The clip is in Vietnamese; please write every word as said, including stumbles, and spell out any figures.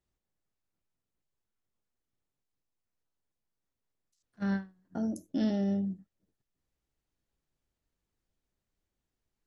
À, ừ, ừ.